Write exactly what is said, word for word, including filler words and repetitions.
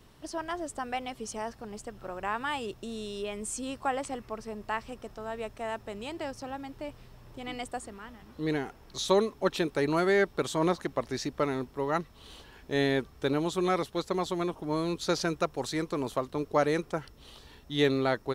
personas están beneficiadas con este programa y, y en sí, ¿cuál es el porcentaje que todavía queda pendiente o solamente tienen esta semana, ¿no? Mira, son ochenta y nueve personas que participan en el programa. Eh, tenemos una respuesta más o menos como de un sesenta por ciento, nos falta un cuarenta por ciento. Y en la